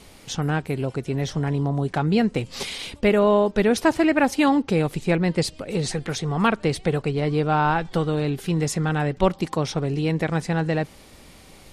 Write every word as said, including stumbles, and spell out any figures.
persona que lo que tiene es un ánimo muy cambiante. Pero, pero esta celebración, que oficialmente es, es el próximo martes, pero que ya lleva todo el fin de semana de pórticos sobre el Día Internacional de la